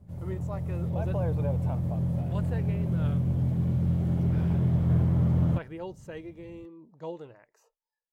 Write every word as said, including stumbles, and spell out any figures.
I mean, it's like a... My players would have a ton of fun with that. What's that game? Uh, like the old Sega game, Golden Axe.